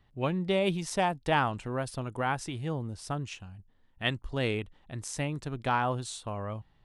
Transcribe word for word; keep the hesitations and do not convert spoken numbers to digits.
One day he sat down to rest on a grassy hill in the sunshine, and played and sang to beguile his sorrow.